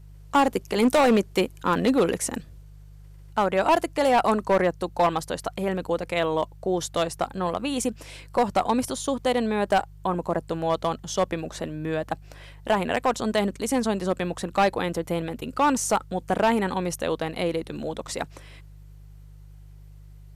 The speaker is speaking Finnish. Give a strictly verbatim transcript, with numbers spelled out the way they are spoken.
Artikkelin toimitti Anni Gulliksen. Audioartikkelia on korjattu kolmastoista helmikuuta kello kuusitoista nolla viisi. Kohta omistussuhteiden myötä on korjattu muotoon sopimuksen myötä. Rähinä Records on tehnyt lisensointisopimuksen Kaiku Entertainmentin kanssa, mutta Rähinän omistajuuteen ei liity muutoksia.